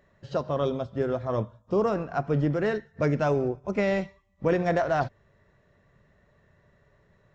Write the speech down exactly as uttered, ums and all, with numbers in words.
Syatrul Masjidil Haram. Turun apa Jibril bagi tahu. Okey, boleh menghadap dah.